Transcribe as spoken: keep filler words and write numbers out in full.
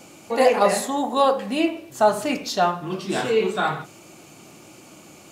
al sugo di salsiccia. Lucia, sì. Scusa.